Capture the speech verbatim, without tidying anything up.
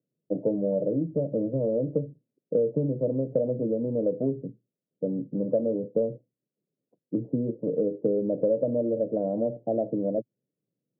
como risa en ese momento. Ese uniforme, créanme que yo ni me lo puse, que nunca me gustó. Y sí, este, me acuerdo cuando le reclamamos a la señora